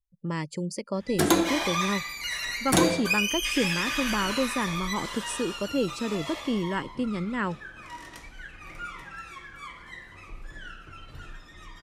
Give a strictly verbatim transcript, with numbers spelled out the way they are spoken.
mà chúng sẽ có thể giao tiếp với nhau. Và không chỉ bằng cách chuyển mã thông báo đơn giản mà họ thực sự có thể trao đổi bất kỳ loại tin nhắn nào.